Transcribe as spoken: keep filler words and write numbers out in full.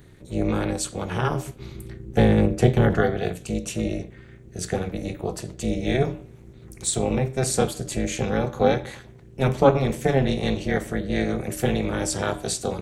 u minus one half. Then taking our derivative, dt is going to be equal to du. So we'll make this substitution real quick. Now plugging infinity in here for u, infinity minus a half is still